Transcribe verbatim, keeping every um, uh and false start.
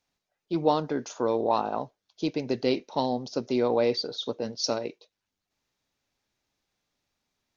He wandered for a while, keeping the date palms of the oasis within sight.